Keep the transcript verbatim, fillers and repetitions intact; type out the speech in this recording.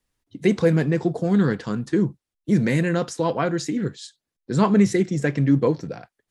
They played him at nickel corner a ton too. He's manning up slot wide receivers. There's not many safeties that can do both of that.